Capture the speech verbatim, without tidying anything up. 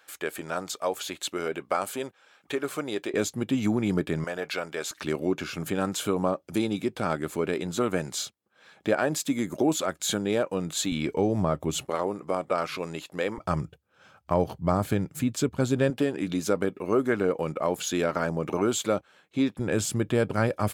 der Finanzaufsichtsbehörde BaFin telefonierte erst Mitte Juni mit den Managern der sklerotischen Finanzfirma wenige Tage vor der Insolvenz. Der einstige Großaktionär und C E O Markus Braun war da schon nicht mehr im Amt. Auch BaFin-Vizepräsidentin Elisabeth Rögele und Aufseher Raimund Rösler hielten es mit der drei A